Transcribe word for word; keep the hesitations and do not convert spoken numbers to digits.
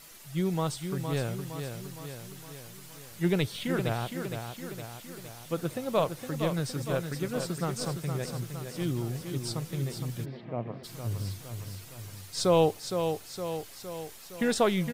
You must you forgive. Must, you must, you must, You're going to hear that, hear that, hear that. But the thing about the thing forgiveness about is that forgiveness is not something that you do, it's something that you discover. Mm-hmm. So, so, so, so, here's how you